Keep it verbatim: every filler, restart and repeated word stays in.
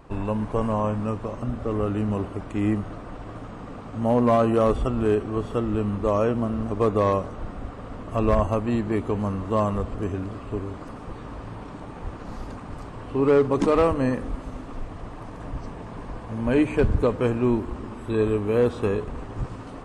علمتنا إنك أنت العليم الحكيم مولاي صل وسلم دائما أبدا على حبيبك من زانت به السرور. सूरह बकरा में मईशत का पहलू ज़ेर बहस है।